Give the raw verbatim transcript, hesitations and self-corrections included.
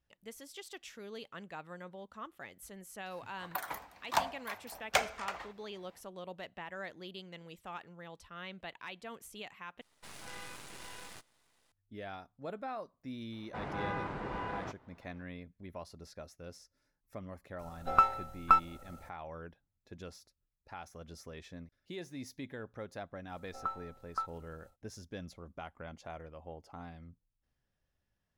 This is just a truly ungovernable conference. And so um, I think in retrospect, he probably looks a little bit better at leading than we thought in real time, but I don't see it happen. Yeah. What about the idea that Patrick McHenry, we've also discussed this, from North Carolina, could be empowered to just pass legislation? He is the speaker pro temp right now, basically a placeholder. This has been sort of background chatter the whole time.